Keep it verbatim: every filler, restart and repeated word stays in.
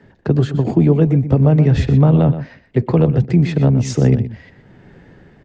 הקדוש ברוך הוא יורד עם פמליה של מעלה לכל הבתים של עם ישראל.